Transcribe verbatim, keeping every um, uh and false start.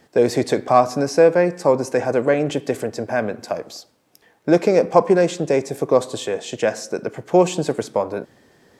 Those who took part in the survey told us they had a range of different impairment types. Looking at population data for Gloucestershire suggests that the proportions of respondents